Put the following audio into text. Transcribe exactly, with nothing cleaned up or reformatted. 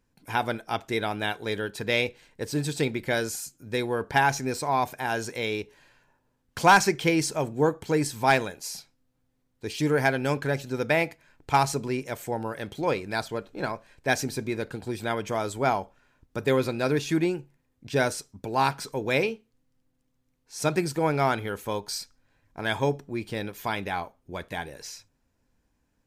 have an update on that later today. It's interesting because they were passing this off as a classic case of workplace violence. The shooter had a known connection to the bank, possibly a former employee. And that's what, you know, that seems to be the conclusion I would draw as well. But there was another shooting just blocks away. Something's going on here, folks. And I hope we can find out what that is.